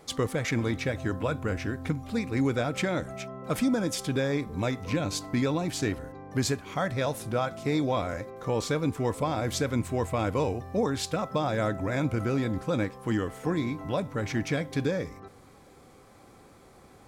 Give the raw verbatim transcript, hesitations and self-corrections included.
Professionally check your blood pressure completely without charge. A few minutes today might just be a lifesaver. Visit heart health dot k y, call seven four five, seven four five zero, or stop by our Grand Pavilion Clinic for your free blood pressure check today.